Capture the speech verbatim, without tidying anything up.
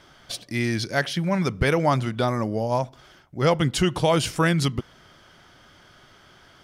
is actually one of the better ones we've done in a while. We're helping two close friends of